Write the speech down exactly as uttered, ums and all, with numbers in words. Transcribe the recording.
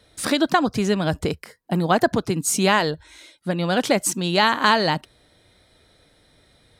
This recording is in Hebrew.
מפחיד אותם, אותי זה מרתק. אני רואה את הפוטנציאל, ואני אומרת לעצמי, יא אללה,